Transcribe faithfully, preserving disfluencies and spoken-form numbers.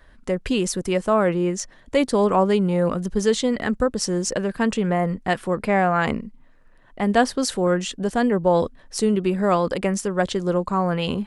their peace with the authorities, they told all they knew of the position and purposes of their countrymen at Fort Caroline. And thus was forged the thunderbolt soon to be hurled against the wretched little colony.